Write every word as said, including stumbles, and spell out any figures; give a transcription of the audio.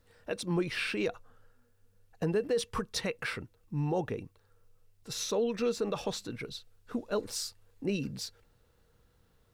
That's Moshia. And then there's protection, Mogain. The soldiers and the hostages. Who else needs